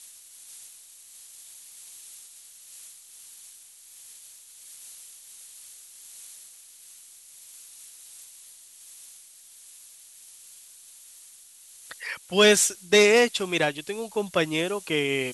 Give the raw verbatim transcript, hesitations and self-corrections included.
Pues de hecho, mira, yo tengo un compañero que